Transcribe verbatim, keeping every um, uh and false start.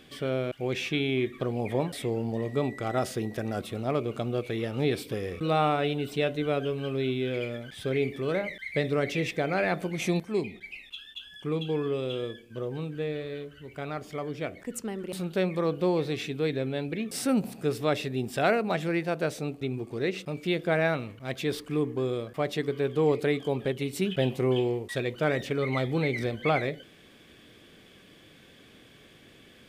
Să o și promovăm, să o omologăm ca rasă internațională, deocamdată ea nu este. La inițiativa domnului Sorin Plurea, pentru acești canari am făcut și un club. Clubul român de canari slavujani. Câți membri? Suntem vreo douăzeci și doi de membri. Sunt câțiva și din țară, majoritatea sunt din București. În fiecare an acest club face câte două, trei competiții pentru selectarea celor mai bune exemplare.